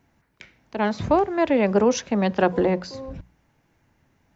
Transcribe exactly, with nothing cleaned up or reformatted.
трансформеры игрушки метроплекс